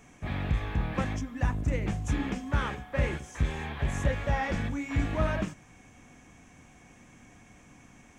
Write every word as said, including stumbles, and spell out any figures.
But you laughed into my face and said that we were